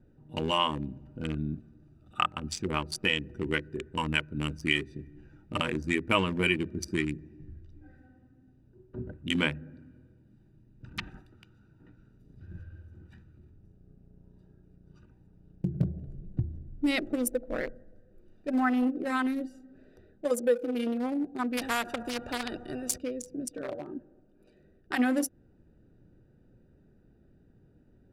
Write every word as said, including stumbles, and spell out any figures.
Alam, and I'm sure I'll stand corrected on that pronunciation. Uh, is the appellant ready to proceed? You may. May it please the court. Good morning, Your Honors. Elizabeth Emanuel on behalf of the appellant in this case, Mister Alam. I know this